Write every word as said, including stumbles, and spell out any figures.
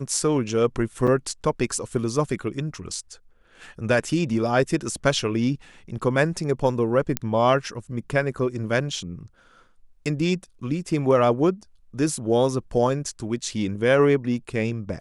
soldier preferred topics of philosophical interest, and that he delighted especially in commenting upon the rapid march of mechanical invention. Indeed, lead him where I would, this was a point to which he invariably came back.